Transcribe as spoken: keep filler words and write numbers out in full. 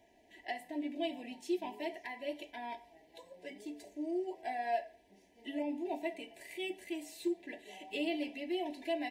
Euh, c'est un biberon évolutif en fait avec un tout petit trou. Euh, L'embout en fait est très très souple et les bébés en tout cas